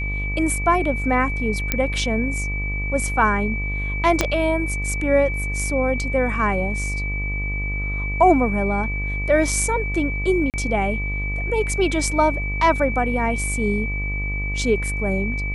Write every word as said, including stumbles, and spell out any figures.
in spite of Matthew's predictions, was fine, and Anne's spirits soared to their highest. "Oh, Marilla, there is something in me today that makes me just love everybody I see," she exclaimed.